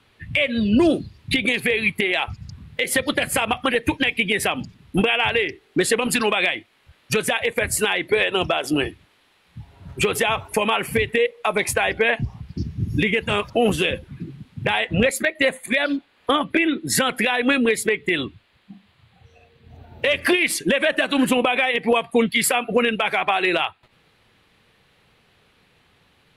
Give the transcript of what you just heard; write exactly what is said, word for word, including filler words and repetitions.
Et nous qui avons vérité. Et c'est peut-être ça, je demande tout le monde qui a ça. Je vais aller, mais c'est même si nous bagaille. Je dis à effet sniper dans la base. Je dis à faut mal fêter avec sniper, il est en onze heures. Je respecte frère, en pile, j'entraille, je respecte. Et Chris, levez tête tout son bagaille et puis vous qui ça, vous ne pouvez pas parler là.